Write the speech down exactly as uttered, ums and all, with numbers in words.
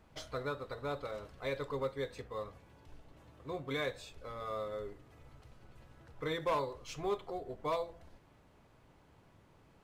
тогда-то, тогда-то, а я такой в ответ, типа, ну, блядь, э, проебал шмотку, упал,